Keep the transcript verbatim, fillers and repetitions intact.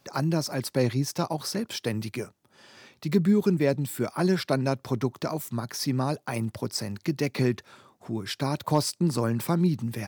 anders als bei Riester auch Selbstständige. Die Gebühren werden für alle Standardprodukte auf maximal ein Prozent gedeckelt. Hohe Startkosten sollen vermieden werden.